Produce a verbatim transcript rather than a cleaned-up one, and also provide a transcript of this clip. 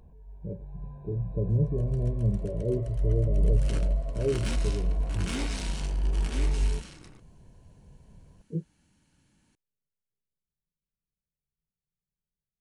طب ماشي يا عم، هم انت عايز الشباب على الاخر، عايز الشباب